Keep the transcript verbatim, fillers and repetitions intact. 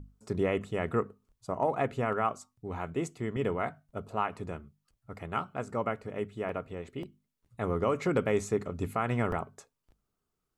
to the A P I group. So all A P I routes will have these two middleware applied to them. Okay, now let's go back to A P I dot P H P and we'll go through the basic of defining a route.